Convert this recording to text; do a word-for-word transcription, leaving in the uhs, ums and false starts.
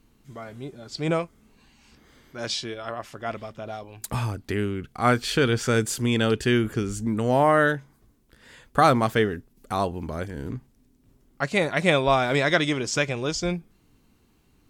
by uh, Smino. That shit, I, I forgot about that album. Oh, dude, I should have said Smino too, because Noir, probably my favorite album by him. I can't, I can't lie. I mean, I got to give it a second listen,